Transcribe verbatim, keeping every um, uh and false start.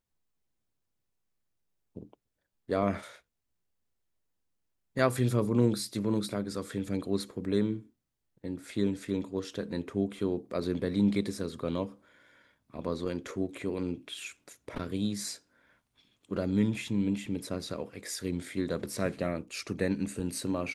Ja, ja, auf jeden Fall Wohnungs, die Wohnungslage ist auf jeden Fall ein großes Problem. In vielen, vielen Großstädten, in Tokio, also in Berlin geht es ja sogar noch, aber so in Tokio und Paris oder München, München bezahlt ja auch extrem viel. Da bezahlt ja Studenten für ein Zimmer